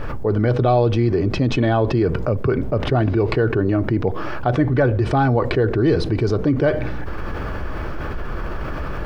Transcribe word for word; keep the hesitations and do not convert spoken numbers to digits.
or the methodology, the intentionality of, of putting of trying to build character in young people. I think we've got to define what character is, because I think that